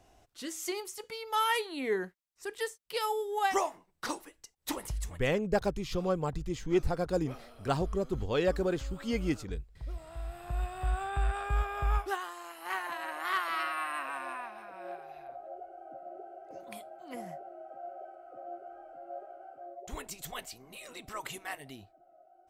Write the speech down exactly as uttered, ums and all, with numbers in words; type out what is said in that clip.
Just seems to be my year. So just go away. Wrong. COVID twenty twenty. Bank ডাকাতির সময় মাটিতে শুয়ে থাকাকালীন গ্রাহকরা তো ভয়ে একেবারে শুকিয়ে গিয়েছিলেন। twenty twenty nearly broke humanity.